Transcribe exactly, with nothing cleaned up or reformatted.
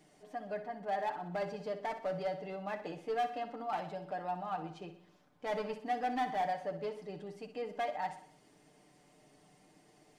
સંગઠન દ્વારા અંબાજી જતા પદયાત્રીઓ માટે સેવા કેમ્પનું આયોજન કરવામાં આવ્યું છે। ત્યારે વિસનગરના ધારાસભ્ય શ્રી ઋષિકેશભાઈ